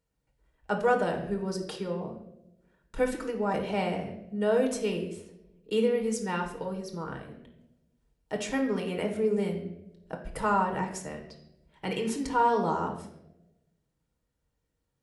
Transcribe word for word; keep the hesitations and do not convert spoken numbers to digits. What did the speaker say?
A brother who was a cure. Perfectly white hair, no teeth, either in his mouth or his mind. A trembling in every limb, a Picard accent, an infantile laugh.